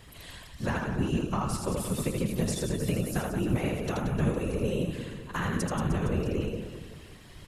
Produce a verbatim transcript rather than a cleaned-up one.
that we ask God for forgiveness for the things that we may have done knowingly and unknowingly.